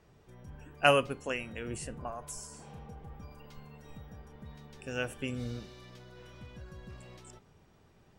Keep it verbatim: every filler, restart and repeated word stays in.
I will be playing the recent mods. Because I've been